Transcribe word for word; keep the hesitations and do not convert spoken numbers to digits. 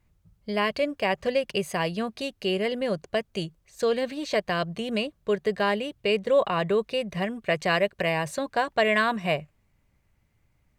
Latin Catholic ईसाइयों की केरल में उत्पत्ति सोलहवीं शताब्दी में पुर्तगाली पेद्रो आडो के धर्म प्रचारक प्रयासों का परिणाम है।